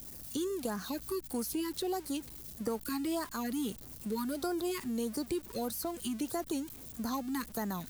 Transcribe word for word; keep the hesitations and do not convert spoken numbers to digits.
ᱤᱧ ᱜᱟᱦᱟᱠ ᱠᱚ ᱠᱩᱥᱤ ᱟᱪᱚ ᱞᱟᱹᱜᱤᱫ ᱫᱳᱠᱟᱱ ᱨᱮᱭᱟᱜ ᱟᱹᱨᱤ ᱵᱚᱱᱚᱫᱚᱞ ᱨᱮᱭᱟᱜ ᱱᱮᱜᱮᱴᱤᱵᱷ ᱚᱨᱥᱚᱝ ᱤᱫᱤ ᱠᱟᱛᱮᱧ ᱵᱷᱟᱵᱽᱱᱟᱜ ᱠᱟᱱᱟ ᱾